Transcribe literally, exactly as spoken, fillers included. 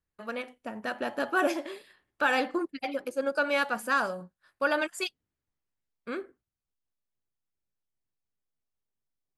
poner tanta plata para, para el cumpleaños. Eso nunca me ha pasado. Por lo menos sí. ¿Mm?